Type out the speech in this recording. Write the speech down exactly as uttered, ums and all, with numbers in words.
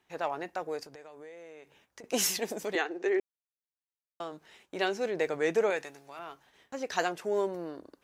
대답 안 했다고 해서 내가 왜 듣기 싫은 소리 안 들려 이란 소리를 내가 왜 들어야 되는 거야. 사실 가장 좋은